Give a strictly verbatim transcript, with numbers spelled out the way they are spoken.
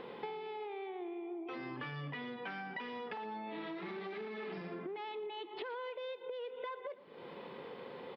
मैंने छोड़ दी सब